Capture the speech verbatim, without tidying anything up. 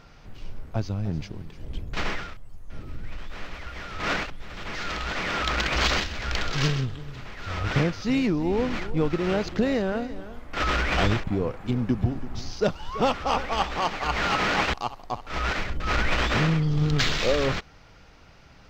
as I enjoyed it. I can't see you. You're getting less clear. I hope you're in the boots. uh.